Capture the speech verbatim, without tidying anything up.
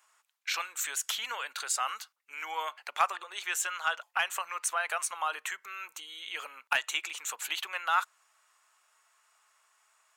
schon fürs Kino interessant. Nur der Patrick und ich, wir sind halt einfach nur zwei ganz normale Typen, die ihren alltäglichen Verpflichtungen nach